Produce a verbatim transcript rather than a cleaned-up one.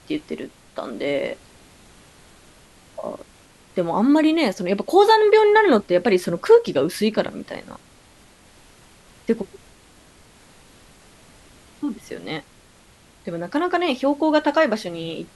言ってたんで、あでもあんまりね、そのやっぱ高山病になるのってやっぱりその空気が薄いからみたいな。でこそうですよね。でもなかなかね、標高が高い場所に行っ